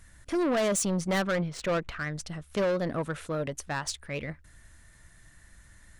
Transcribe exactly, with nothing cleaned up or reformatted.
Kilauea seems never in historic times to have filled and overflowed its vast crater.